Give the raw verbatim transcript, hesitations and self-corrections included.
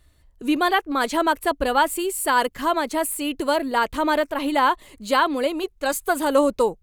विमानात माझ्या मागचा प्रवासी सारखा माझ्या सीटवर लाथा मारत राहिला, ज्यामुळे मी त्रस्त झालो होतो.